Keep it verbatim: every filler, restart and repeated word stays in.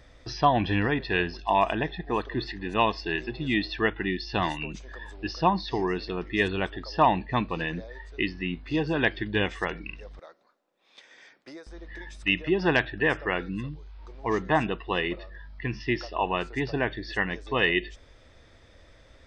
Sound generators are electrical acoustic devices that are used to reproduce sound. The sound source of a piezoelectric sound component is the piezoelectric diaphragm. The piezoelectric diaphragm, or a bender plate, consists of a piezoelectric ceramic plate